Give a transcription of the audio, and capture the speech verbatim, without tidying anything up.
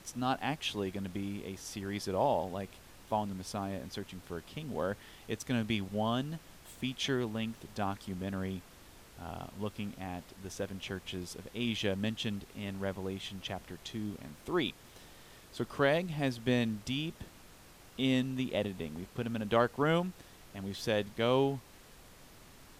it's not actually going to be a series at all, like Following the Messiah and Searching for a King were. It's going to be one feature-length documentary uh, looking at the seven churches of Asia mentioned in Revelation chapter two and three. So Craig has been deep in the editing. We've put him in a dark room, and we've said, go